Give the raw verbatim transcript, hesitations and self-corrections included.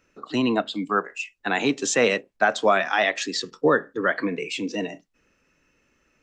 cleaning up some verbiage. And I hate to say it, that's why I actually support the recommendations in it.